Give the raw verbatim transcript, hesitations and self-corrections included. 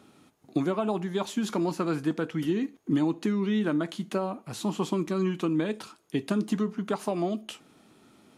On verra lors du versus comment ça va se dépatouiller, mais en théorie la Makita à cent soixante-quinze newtons mètres est un petit peu plus performante.